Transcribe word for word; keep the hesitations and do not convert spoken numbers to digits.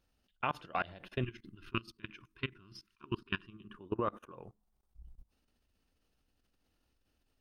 After I had finished the first batch of papers, I was getting into the workflow.